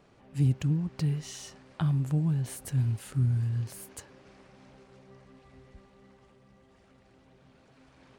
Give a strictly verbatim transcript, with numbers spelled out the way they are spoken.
wie du dich am wohlsten fühlst.